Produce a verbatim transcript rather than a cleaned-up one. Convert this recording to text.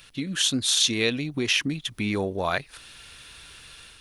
You sincerely wish me to be your wife?